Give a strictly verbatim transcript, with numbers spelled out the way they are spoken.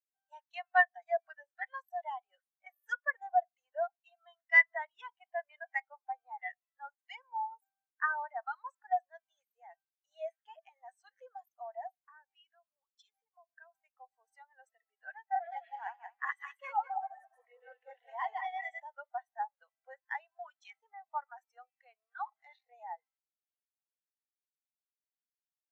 Y aquí en pantalla puedes ver los horarios. Es súper divertido y me encantaría que también nos acompañaras. ¡Nos vemos! Ahora vamos con las noticias. Y es que en las últimas horas ha habido muchísimo caos y confusión en los servidores de España. Así que vamos a descubrir lo que realmente ha estado pasando, pues hay muchísima información que no es real.